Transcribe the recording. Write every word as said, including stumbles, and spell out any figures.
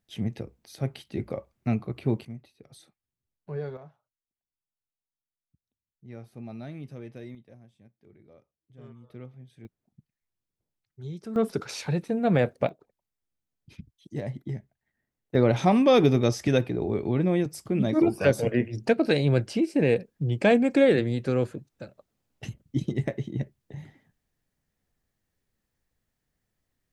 決めた。さっきっていうか、なんか今日決めてて、あ、そう。親が。いや、そう、まあ何食べたいみたいな話になって、俺が、じゃあうんミートローフにする。ミートローフとか洒落てんなもん、やっぱ。いやいや。で、俺、ハンバーグとか好きだけど、俺、俺の親作んないか、ミートローフだお母さん。から俺言ったことない。今人生でにかいめくらいでミートローフって言ったの。いやいや。